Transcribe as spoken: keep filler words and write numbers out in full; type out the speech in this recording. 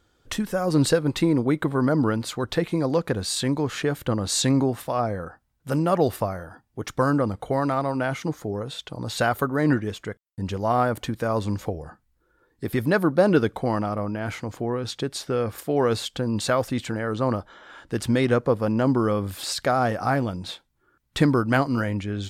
two thousand seventeen Week of Remembrance, we're taking a look at a single shift on a single fire, the Nuttall Fire, which burned on the Coronado National Forest on the Safford Ranger District in July of two thousand four. If you've never been to the Coronado National Forest, it's the forest in southeastern Arizona that's made up of a number of sky islands, timbered mountain ranges